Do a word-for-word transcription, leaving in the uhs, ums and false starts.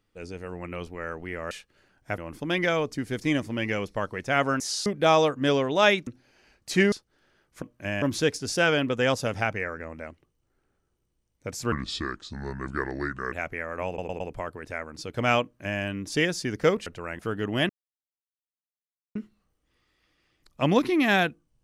as if everyone knows where we are. Have in Flamingo, two fifteen in Flamingo is Parkway Tavern. two dollar Miller Lite, two from, and from six to seven, but they also have happy hour going down. That's three to six, and then they've got a late night happy hour at all, all, all the Parkway Taverns. So come out and see us, see the coach to rank for a good win. I'm looking at